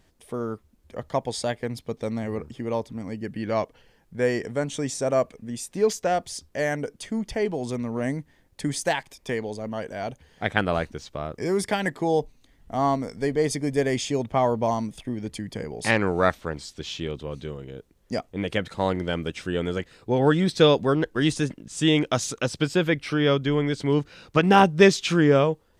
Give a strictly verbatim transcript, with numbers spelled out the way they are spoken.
for a couple seconds, but then they would he would ultimately get beat up. They eventually set up the steel steps and two tables in the ring, two stacked tables, I might add. I kind of like this spot. It was kind of cool. Um, they basically did a Shield powerbomb through the two tables. And referenced the Shields while doing it. Yeah. And they kept calling them the trio, and they're like, well, we're used to we're we're used to seeing a, a specific trio doing this move, but not this trio.